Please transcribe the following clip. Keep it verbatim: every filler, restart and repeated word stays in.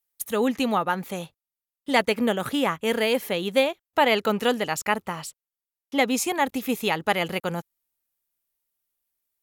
nuestro último avance. La tecnología R F I D para el control de las cartas. La visión artificial para el reconocimiento.